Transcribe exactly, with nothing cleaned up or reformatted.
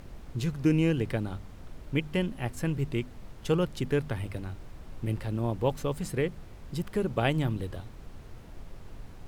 ᱡᱩᱜᱽ ᱫᱩᱱᱤᱭᱟᱹ ᱞᱮᱠᱟᱱᱟᱜ ᱢᱤᱫᱴᱮᱱ ᱮᱠᱥᱮᱱ ᱵᱷᱤᱛᱤᱠ ᱪᱚᱞᱚᱛ ᱪᱤᱛᱟᱹᱨ ᱛᱟᱦᱮᱸ ᱠᱟᱱᱟ, ᱢᱮᱱᱠᱷᱟᱱ ᱱᱚᱣᱟ ᱵᱚᱠᱥ ᱚᱯᱷᱤᱥ ᱨᱮ ᱡᱤᱛᱠᱟᱹᱨ ᱵᱟᱭ ᱧᱟᱢ ᱞᱮᱫᱟ ᱾